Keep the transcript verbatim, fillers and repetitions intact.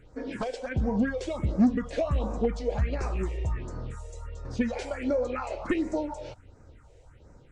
That's, that's what real do. You become what you hang out with. See, I may know a lot of people,